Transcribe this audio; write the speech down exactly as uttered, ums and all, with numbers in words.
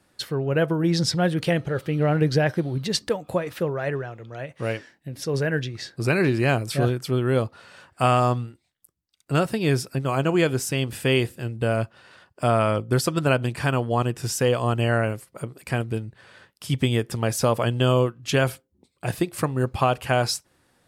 for whatever reason. Sometimes we can't put our finger on it exactly, but we just don't quite feel right around them, right? Right. And it's those energies. Those energies, yeah. It's yeah. really, it's really real. Um, another thing is, I know, I know we have the same faith, and uh, uh, there's something that I've been kind of wanting to say on air. I've, I've kind of been keeping it to myself. I know, Jeff, I think from your podcast,